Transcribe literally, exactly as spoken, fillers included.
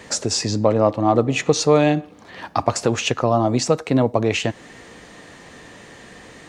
Jste si zbalila to nádobičko svoje a pak jste už čekala na výsledky, nebo pak ještě